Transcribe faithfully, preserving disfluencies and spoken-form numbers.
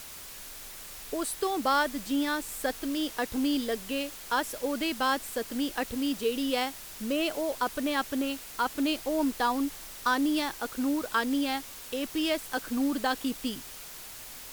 उस तों बाद जि'यां सतमीं अठमीं लग्गे अस ओह्दे बाद सतमीं अठमीं जेह्ड़ी ऐ में ओह् अपने अपने अपने home town आह्न्नियै Akhnoor आह्न्नियै APS Akhnoor दा कीती।